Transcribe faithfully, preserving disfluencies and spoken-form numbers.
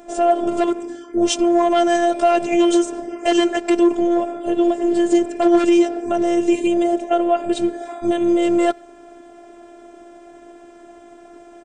سواء دخلت وشنو معناها قاعد ينجز الا نأكد الركوع هذوما انجازات اوليه معناها اللي مات الارواح باش ما